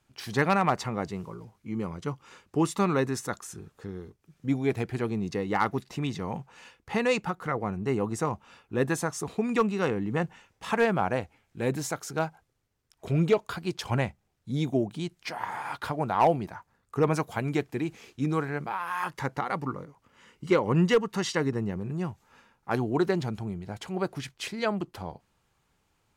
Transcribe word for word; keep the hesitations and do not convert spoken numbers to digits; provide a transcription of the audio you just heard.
주제가나 마찬가지인 걸로 유명하죠. 보스턴 레드삭스, 그 미국의 대표적인 이제 야구팀이죠. 펜웨이 파크라고 하는데 여기서 레드삭스 홈 경기가 열리면 팔 회 말에 레드삭스가 공격하기 전에 이 곡이 쫙 하고 나옵니다. 그러면서 관객들이 이 노래를 막 다 따라 불러요. 이게 언제부터 시작이 됐냐면요. 아주 오래된 전통입니다. 천구백구십칠 년부터